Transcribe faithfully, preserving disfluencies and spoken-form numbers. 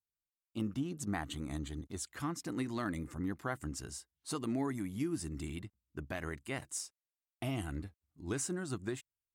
Indeed's matching engine is constantly learning from your preferences, so the more you use Indeed, the better it gets. And listeners of this